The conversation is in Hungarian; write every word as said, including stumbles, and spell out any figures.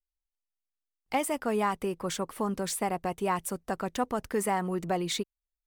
Ezek a játékosok fontos szerepet játszottak a csapat közelmúltbeli